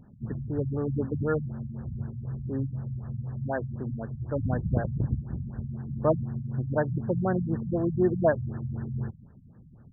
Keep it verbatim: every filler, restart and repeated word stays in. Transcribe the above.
to see a little bit bigger. See, not too much, something like that. But I'd like to put money before we do that.